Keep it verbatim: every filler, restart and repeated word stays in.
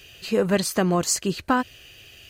vrsta morskih pa